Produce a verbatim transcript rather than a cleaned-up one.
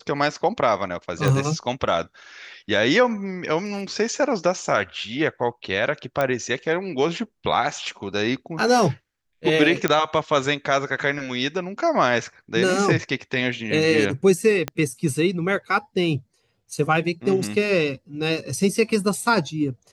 que eu mais comprava, né? Eu fazia desses Aham. comprados. E aí eu, eu não sei se eram os da Sadia, qual que era, que parecia que era um gosto de plástico. Daí com- Ah, não. descobri que É, dava pra fazer em casa com a carne moída, nunca mais. Daí nem sei o não. que que tem hoje em É, dia. depois você pesquisa aí, no mercado tem. Você vai ver que tem uns que Uhum. é, né, sem ser aqueles da Sadia.